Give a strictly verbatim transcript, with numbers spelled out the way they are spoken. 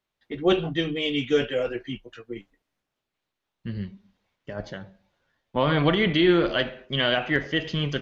it wouldn't do me any good to other people to read it. Mm-hmm. Gotcha. Well, I mean, what do you do, like, you know, after your fifteenth or